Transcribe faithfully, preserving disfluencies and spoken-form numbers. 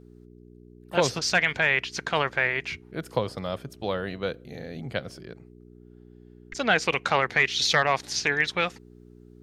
That's close. The second page. It's a color page. It's close enough. It's blurry, but yeah, you can kind of see it. It's a nice little color page to start off the series with.